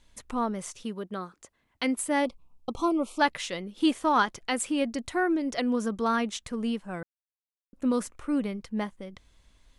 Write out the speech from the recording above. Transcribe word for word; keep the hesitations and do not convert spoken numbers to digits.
promised he would not, and said, upon reflection, he thought, as he had determined and was obliged to leave her, the most prudent method.